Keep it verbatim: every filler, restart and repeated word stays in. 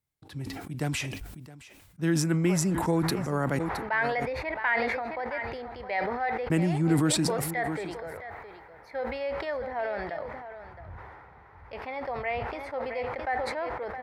ultimate redemption. Redemption. There is an amazing quote by Rabbi. বাংলাদেশের পানি সম্পদের তিনটি ব্যবহার দেখে many universes পোস্টার তৈরি করো। ছবি এঁকে উদাহরণ দাও। এখানে তোমরা একটি ছবি দেখতে পাচ্ছ।